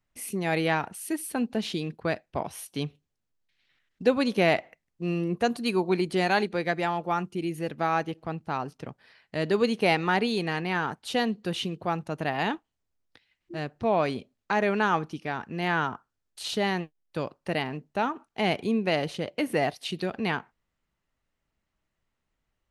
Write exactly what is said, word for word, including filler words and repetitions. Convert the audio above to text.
Signori, ha sessantacinque posti. Dopodiché, mhmm, intanto dico quelli generali, poi capiamo quanti riservati e quant'altro. Ehm, dopodiché Marina ne ha centocinquantatré, ehm, poi Aeronautica ne ha centotrenta e invece Esercito ne ha